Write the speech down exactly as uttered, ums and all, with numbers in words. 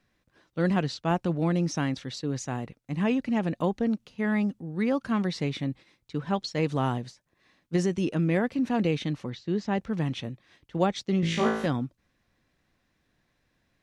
Learn how to spot the warning signs for suicide and how you can have an open, caring, real conversation to help save lives. Visit the American Foundation for Suicide Prevention to watch the new short film,